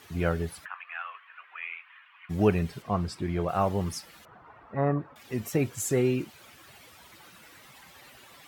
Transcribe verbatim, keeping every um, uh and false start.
the artists coming out in a way you wouldn't on the studio albums. And it's safe to say